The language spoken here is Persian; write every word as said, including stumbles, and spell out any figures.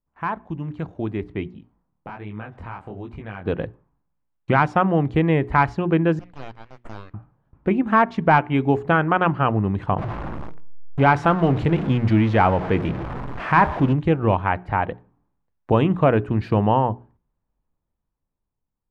هر کدوم که خودت بگی، برای من تفاوتی نداره. یا اصلا ممکنه تصمیم رو بندازیم بگیم هرچی بقیه گفتن منم همونو میخوام. یا اصلا ممکنه اینجوری جواب بدیم هر کدوم که راحت تره. با این کارتون شما